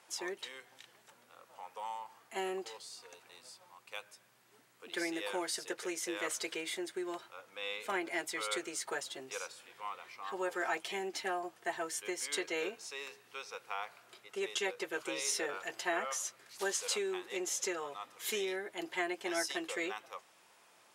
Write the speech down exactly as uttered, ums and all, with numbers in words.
And during the course of the police investigations, we will find answers to these questions. However, I can tell the House this today. The objective of these uh, attacks was to instill fear and panic in our country,